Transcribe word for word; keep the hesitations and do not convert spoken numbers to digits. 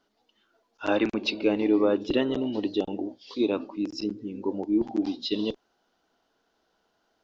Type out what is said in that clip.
Hari mu kiganiro bagiranye n'umuryango gukwirakwiza inkingo mu bihugu bikennye